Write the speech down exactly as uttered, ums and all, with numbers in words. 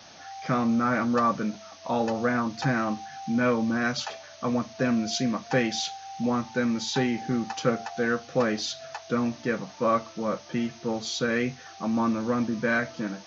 Come night, I'm robbing all around town. No mask, I want them to see my face. Want them to see who took their place. Don't give a fuck what people say. I'm on the run, be back in a